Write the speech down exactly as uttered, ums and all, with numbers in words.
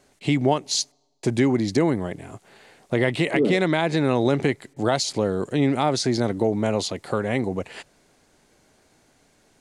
he wants to do what he's doing right now. Like I can't, I can't imagine an Olympic wrestler. I mean, obviously he's not a gold medalist like Kurt Angle, but